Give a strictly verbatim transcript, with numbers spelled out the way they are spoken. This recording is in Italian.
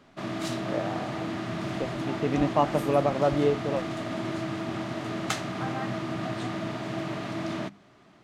eh, che viene fatta con la barra dietro.